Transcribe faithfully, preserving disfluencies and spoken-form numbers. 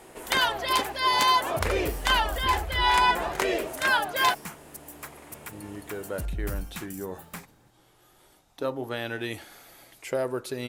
And you go back here into your double vanity travertine.